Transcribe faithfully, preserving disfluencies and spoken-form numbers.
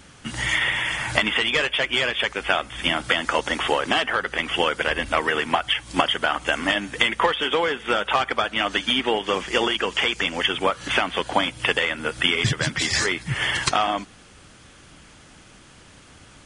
And he said, you got to check, you got to check this out. It's, you know, a band called Pink Floyd. And I'd heard of Pink Floyd, but I didn't know really much, much about them. And, and of course, there's always uh, talk about, you know, the evils of illegal taping, which is what sounds so quaint today in the, the age of M P three. Um,